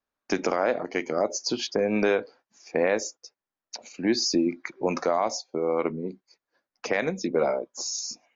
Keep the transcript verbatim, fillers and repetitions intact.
Die drei Aggregatzustände fest, flüssig und gasförmig kennen Sie bereits.